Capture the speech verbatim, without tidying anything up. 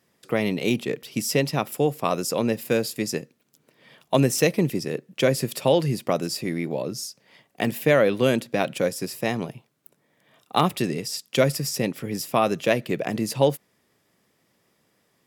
grain in Egypt, he sent our forefathers on their first visit. On the second visit, Joseph told his brothers who he was, and Pharaoh learnt about Joseph's family. After this, Joseph sent for his father Jacob and his whole family.